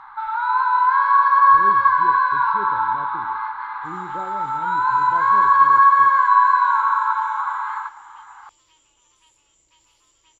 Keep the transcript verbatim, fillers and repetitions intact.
Эй, дед, ты что там в натуре? Ты не давай на них, не базарь, блядь, тут.